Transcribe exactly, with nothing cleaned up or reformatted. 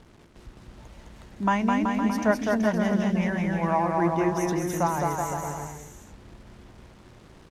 Mining, construction, and engineering were all reduced in size.